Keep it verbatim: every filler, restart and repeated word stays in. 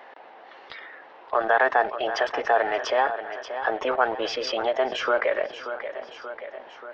Hondarretan intxastitzaren etxea, Antiguan bizi zineten zuek ere.